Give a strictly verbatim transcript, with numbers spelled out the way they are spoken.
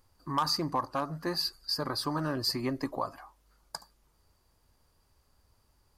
más importantes se resumen en el siguiente cuadro.